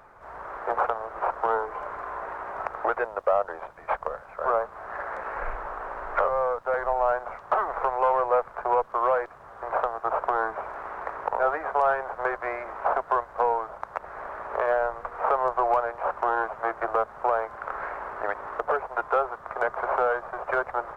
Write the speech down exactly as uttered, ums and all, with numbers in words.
In some of the squares. Within the boundaries of these squares, right? Right. Uh, diagonal lines from lower left to upper right in some of the squares. Now these lines may be superimposed, and some of the one-inch squares may be left blank. I mean, the person that does it can exercise his judgment